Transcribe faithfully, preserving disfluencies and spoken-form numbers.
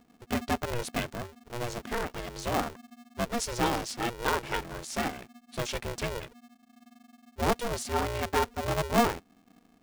picked up a newspaper and was apparently absorbed, but Missus Ellis had not had her say, so she continued. Walter was telling me about the little boy.